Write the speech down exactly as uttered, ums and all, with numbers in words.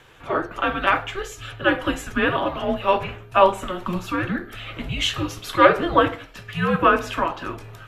Park. I'm an actress, and I play Savannah on Holly Hobbie, Allison on Ghost Rider, and you should go subscribe and like to Pinoy Vibes Toronto.